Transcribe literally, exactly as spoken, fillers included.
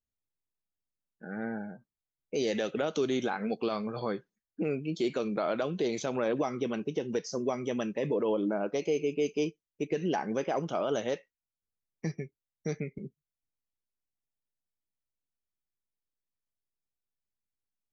À, cái vậy đợt đó tôi đi lặn một lần rồi. Ừ, cái chỉ cần đợi đóng tiền xong rồi nó quăng cho mình cái chân vịt, xong quăng cho mình cái bộ đồ là cái cái cái cái cái cái kính lặn với cái ống thở là hết.